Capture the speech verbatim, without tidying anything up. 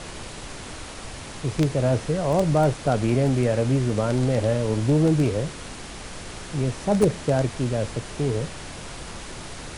इसी तरह से और बाज़ ताबीरें भी अरबी ज़ुबान में हैं, उर्दू में भी हैं, ये सब इख्तियार की जा सकती हैं।